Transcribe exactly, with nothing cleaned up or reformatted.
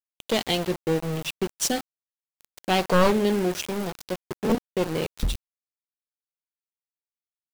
der eingebogene Spitze, zwei goldenen Muscheln auf der Figur belegt.